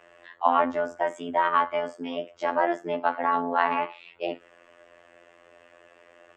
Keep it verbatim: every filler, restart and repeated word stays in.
और जो उसका सीधा हाथ है उसमें एक चबर उसने पकड़ा हुआ है। एक